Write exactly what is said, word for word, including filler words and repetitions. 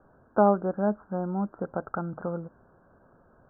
стал держать свои эмоции под контролем.